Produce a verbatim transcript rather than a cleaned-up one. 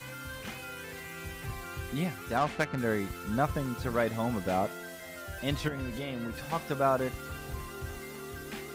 Yeah, Dallas secondary, nothing to write home about. Entering the game, we talked about it